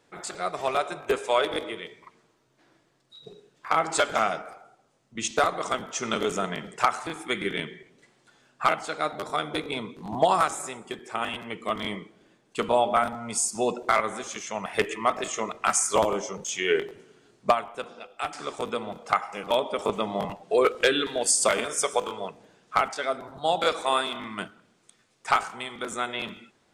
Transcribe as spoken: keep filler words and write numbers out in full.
چقدر حالت دفاعی بگیریم، هر چقدر بیشتر بخوایم چونه بزنیم، تخفیف بگیریم، هر چقدر بخوایم بگیم ما هستیم که تعیین میکنیم که واقعا میسود ارزششون، حکمتشون، اسرارشون چیه، بر طبق عقل خودمون، تحقیقات خودمون، علم و ساینس خودمون، هر چقدر ما بخوایم تخمین بزنیم